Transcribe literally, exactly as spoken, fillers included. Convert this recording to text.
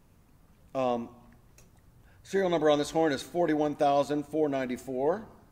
Um, serial number on this horn is forty-one thousand four hundred ninety-four.